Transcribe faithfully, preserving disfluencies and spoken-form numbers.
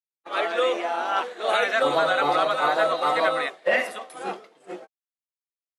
Lo, lo, lo,